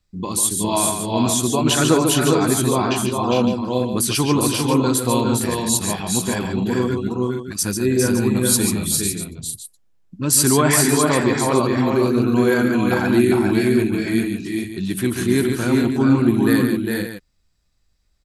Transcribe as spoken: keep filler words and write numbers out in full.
بقى الصداع هو مش صداع، مش عايز اقول صداع عليه صداع عشان حرام، بس شغل الاطفال يا اسطى متعب الصراحه، متعب ومرهق جسديا ونفسيا. بس الواحد يا اسطى بيحاول قد ما يقدر ان هو يعمل اللي عليه ويعمل ايه اللي فيه الخير، فاهم؟ كله لله.